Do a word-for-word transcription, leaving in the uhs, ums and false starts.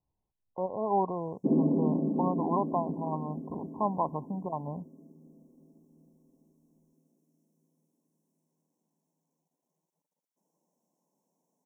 에에오를 듣는데 보면서 울었다는 사람은 또 처음 봐서 신기하네.